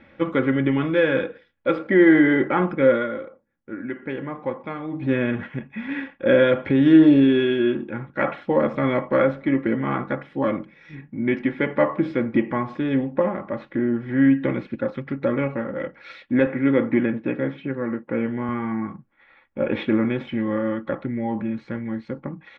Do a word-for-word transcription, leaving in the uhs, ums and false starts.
Donc, je me demandais, est-ce que entre euh, le paiement comptant ou bien euh, payer en quatre fois sans apport, est-ce que le paiement en quatre fois ne te fait pas plus dépenser ou pas? Parce que vu ton explication tout à l'heure, euh, il y a toujours de l'intérêt sur le paiement euh, échelonné sur euh, quatre mois ou bien cinq mois, je sais pas.